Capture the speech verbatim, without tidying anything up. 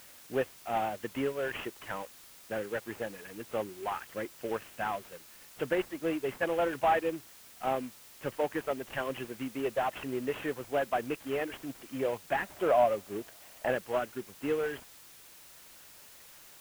with uh, the dealership count that are represented, and it's a lot, right, four thousand. So basically, they sent a letter to Biden um, to focus on the challenges of E V adoption. The initiative was led by Mickey Anderson, C E O of Baxter Auto Group, and a broad group of dealers.